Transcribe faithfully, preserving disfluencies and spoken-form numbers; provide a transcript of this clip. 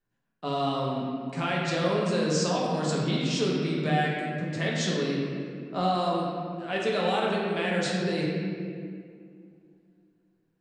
Um, Kai Jones as sophomore, so he should be back potentially. Um, I think a lot of it matters who they